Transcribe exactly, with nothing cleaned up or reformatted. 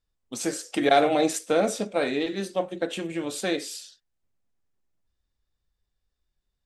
Vocês criaram uma instância para eles no aplicativo de vocês?